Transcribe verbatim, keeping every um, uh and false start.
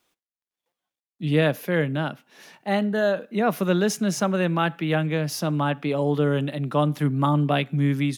Yeah, fair enough. And uh, yeah, for the listeners, some of them might be younger, some might be older and, and gone through mountain bike movies